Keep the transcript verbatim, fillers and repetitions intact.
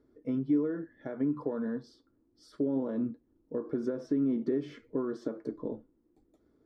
angular, having corners, swollen, or possessing a dish or receptacle.